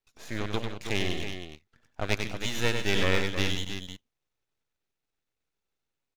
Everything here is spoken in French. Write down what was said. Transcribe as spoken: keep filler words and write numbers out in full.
furent donc créés, avec une dizaine d'élèves d'élite